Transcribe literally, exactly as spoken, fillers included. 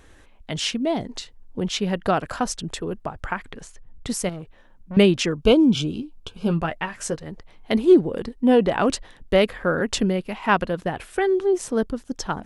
And she meant, when she had got accustomed to it by practice, to say Major Benjy to him by accident, and he would, no doubt, beg her to make a habit of that friendly slip of the tongue.